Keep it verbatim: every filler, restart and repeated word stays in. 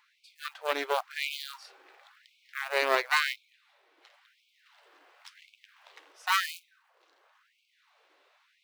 ten, twenty volt fans, anything like that. Sorry.